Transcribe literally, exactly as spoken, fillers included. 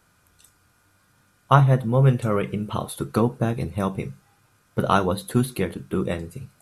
I had momentary impulse to go back and help him, but I was too scared to do anything.